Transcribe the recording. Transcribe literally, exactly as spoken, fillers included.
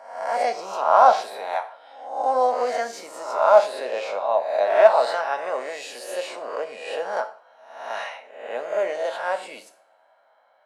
现在仅仅二十岁呀！乌罗回想起自己二十岁的时候，感觉好像还没有认识四十五个女生呢。唉，人和人的差距